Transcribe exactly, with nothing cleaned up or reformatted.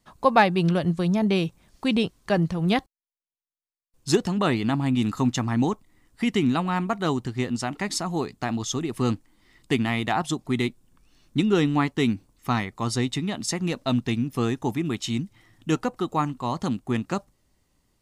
Có bài bình luận với nhan đề quy định cần thống nhất. Giữa tháng bảy năm hai nghìn không trăm hai mươi mốt, khi tỉnh Long An bắt đầu thực hiện giãn cách xã hội tại một số địa phương, tỉnh này đã áp dụng quy định những người ngoài tỉnh phải có giấy chứng nhận xét nghiệm âm tính với covid mười chín được cấp cơ quan có thẩm quyền cấp.